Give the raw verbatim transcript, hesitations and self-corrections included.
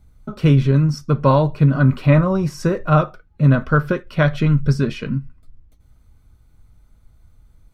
On occasions, the ball can uncannily sit up in a perfect catching position.